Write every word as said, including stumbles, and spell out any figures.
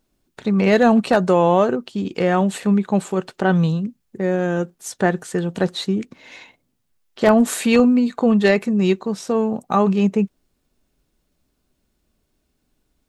Primeiro, é um que adoro, que é um filme conforto pra mim. É, espero que seja pra ti. Que é um filme com Jack Nicholson. Alguém tem